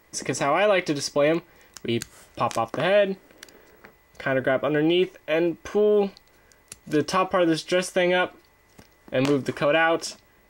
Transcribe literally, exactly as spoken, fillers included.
Because how I like to display them, we pop off the head, kind of grab underneath, and pull the top part of this dress thing up, and move the coat out,